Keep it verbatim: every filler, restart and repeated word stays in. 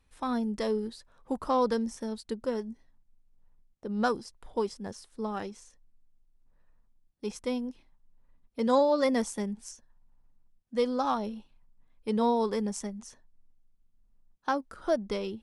find those who call themselves the good, the most poisonous flies. They sting in all innocence. They lie in all innocence. How could they